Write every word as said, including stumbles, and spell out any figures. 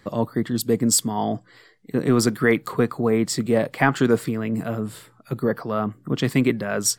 all creatures big and small. It, it was a great, quick way to get capture the feeling of Agricola, which I think it does.